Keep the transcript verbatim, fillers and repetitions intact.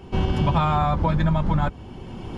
Baka pwede naman po natin